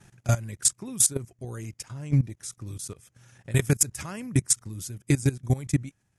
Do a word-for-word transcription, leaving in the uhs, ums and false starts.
an exclusive or a timed exclusive. And if it's a timed exclusive, is it going to be